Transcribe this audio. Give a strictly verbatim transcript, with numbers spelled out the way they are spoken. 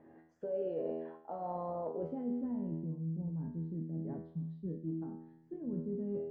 所以呃，我现在在永波嘛，就是在比较城市的地方，所以我觉得